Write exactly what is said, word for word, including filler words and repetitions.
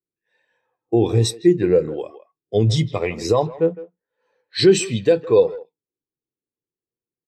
au respect de la loi. On dit par exemple « Je suis d'accord